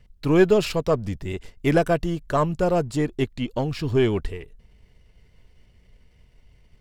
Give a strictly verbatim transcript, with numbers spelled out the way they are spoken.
ত্রয়োদশ শতাব্দীতে এলাকাটি কামতা রাজ্যের একটি অংশ হয়ে ওঠে।